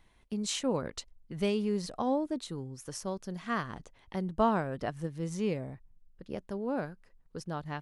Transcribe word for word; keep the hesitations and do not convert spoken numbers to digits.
In short, they used all the jewels the Sultan had and borrowed of the vizier, but yet the work was not half